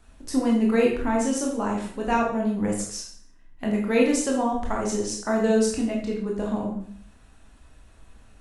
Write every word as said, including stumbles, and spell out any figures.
to win the great prizes of life without running risks, and the greatest of all prizes are those connected with the home.